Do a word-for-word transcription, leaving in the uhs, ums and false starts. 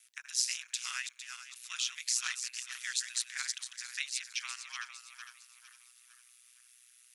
At the same time, a flush of excitement pierced this pastor's face of John Mark.